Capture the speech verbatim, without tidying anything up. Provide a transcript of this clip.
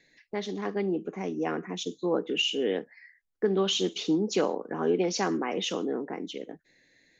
但是他跟你不太一样，他是做就是更多是品酒，然后有点像买手那种感觉的。